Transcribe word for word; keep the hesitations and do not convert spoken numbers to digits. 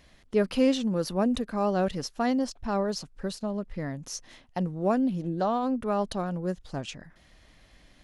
The occasion was one to call out his finest powers of personal appearance, and one he long dwelt on with pleasure.